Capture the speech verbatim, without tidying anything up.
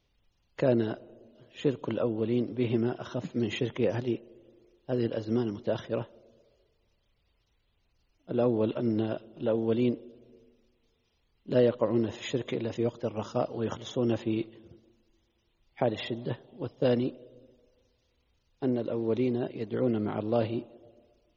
كان شرك الأولين بهما أخف من شرك أهل هذه الأزمان المتأخرة. الأول أن الأولين لا يقعون في الشرك إلا في وقت الرخاء ويخلصون في حال الشدة. والثاني أن الأولين يدعون مع الله